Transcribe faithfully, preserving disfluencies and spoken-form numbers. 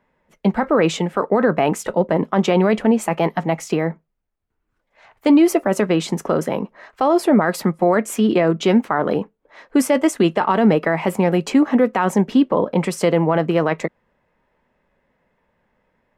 in preparation for order banks to open on January twenty-second of next year. The news of reservations closing follows remarks from Ford C E O Jim Farley, who said this week the automaker has nearly two hundred thousand people interested in one of the electric